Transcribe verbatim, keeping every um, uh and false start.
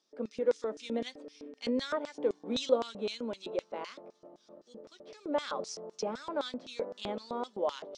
computer for a few minutes and not have to re-log in when you get back? Well, put your mouse down onto your analog watch